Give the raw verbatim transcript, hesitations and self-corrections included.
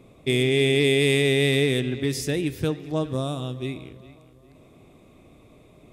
بسيف الضباب